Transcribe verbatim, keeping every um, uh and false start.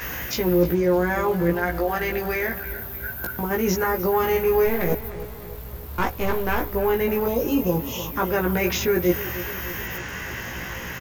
We'll be around. We're not going anywhere. Money's not going anywhere. I am not going anywhere either. I'm going to make sure that